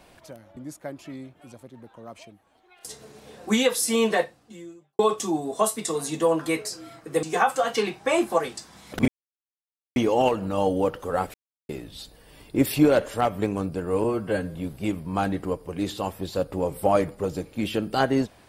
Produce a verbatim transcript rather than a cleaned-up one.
in this country is affected by corruption. We have seen that you go to hospitals, you don't get them. You have to actually pay for it. We all know what corruption is. If you are traveling on the road and you give money to a police officer to avoid prosecution, that is